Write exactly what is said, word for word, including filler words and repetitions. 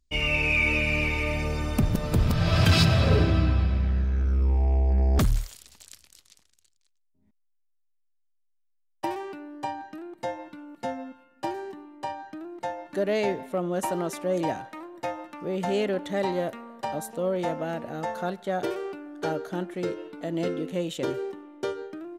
Good day from Western Australia. We're here to tell you a story about our culture, our country, and education.